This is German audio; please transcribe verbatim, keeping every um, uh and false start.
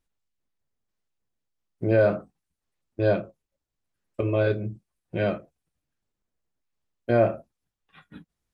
Ja, ja, vermeiden. Ja, ja.